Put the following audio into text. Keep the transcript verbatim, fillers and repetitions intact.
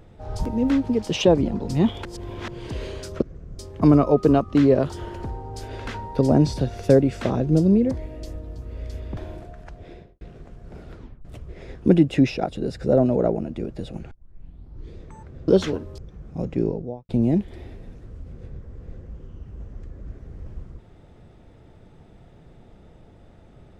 Maybe we can get the Chevy emblem, yeah? I'm gonna open up the uh, the lens to thirty-five millimeter. I'm gonna do two shots of this because I don't know what I want to do with this one. This one, I'll do a walking in.